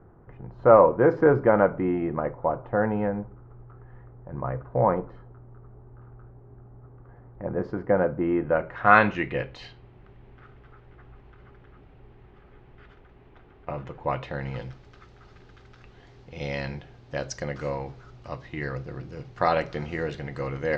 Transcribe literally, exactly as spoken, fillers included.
So this is going to be my quaternion and my point, and this is going to be the conjugate of the quaternion, and that's going to go up here. The, the product in here is going to go to there.